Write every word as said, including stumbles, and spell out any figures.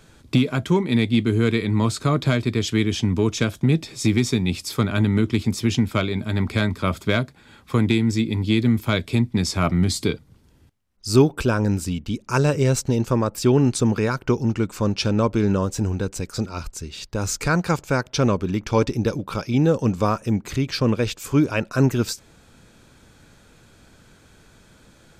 Die Atomenergiebehörde in Moskau teilte der schwedischen Botschaft mit, sie wisse nichts von einem möglichen Zwischenfall in einem Kernkraftwerk, von dem sie in jedem Fall Kenntnis haben müsste. So klangen sie, die allerersten Informationen zum Reaktorunglück von Tschernobyl neunzehnhundertsechsundachtzig. Das Kernkraftwerk Tschernobyl liegt heute in der Ukraine und war im Krieg schon recht früh ein Angriffs